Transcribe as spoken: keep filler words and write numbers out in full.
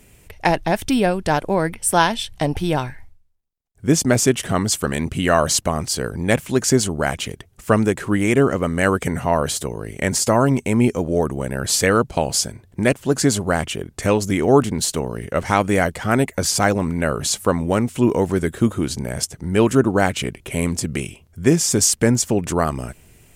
at fdo.org slash NPR. This message comes from N P R sponsor Netflix's Ratched, from the creator of American Horror Story and starring Emmy Award winner Sarah Paulson. Netflix's Ratched tells the origin story of how the iconic asylum nurse from One Flew Over the Cuckoo's Nest, Mildred Ratched, came to be. This suspenseful drama